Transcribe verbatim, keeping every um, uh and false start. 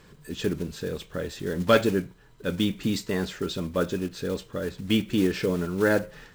It should have been sales price here. And budgeted, uh, B P stands for some budgeted sales price. B P is shown in red.